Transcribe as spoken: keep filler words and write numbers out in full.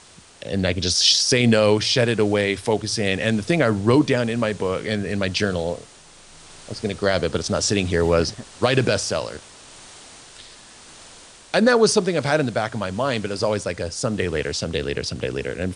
and I could just say no, shed it away, focus in. And the thing I wrote down in my book and in my journal, I was going to grab it, but it's not sitting here, was write a bestseller. And that was something I've had in the back of my mind, but it was always like a someday later, someday later, someday later. And